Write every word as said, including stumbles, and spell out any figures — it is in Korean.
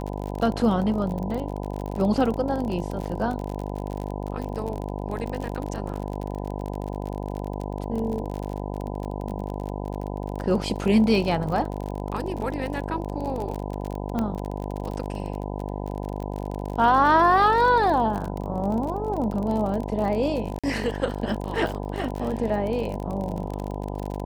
나 드 안 해봤는데 명사로 끝나는 게 있어 드가? 아니 너 머리 맨날 감잖아. 드... 그 혹시 브랜드 얘기하는 거야? 아니 머리 맨날 감고 어 어떡해. 아 어 고마워 드라이. 어. 어 드라이 어